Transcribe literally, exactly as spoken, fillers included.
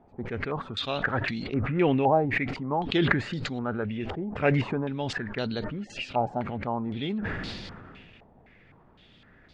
spectateurs, ce sera gratuit. Et puis on aura effectivement quelques sites où on a de la billetterie. Traditionnellement, c'est le cas de la piste, qui sera à Saint-Quentin-en-Yvelines.